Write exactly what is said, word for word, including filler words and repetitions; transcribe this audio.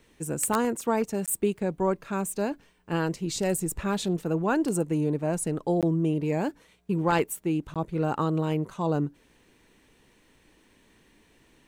He's a science writer, speaker, broadcaster, and he shares his passion for the wonders of the universe in all media. He writes the popular online column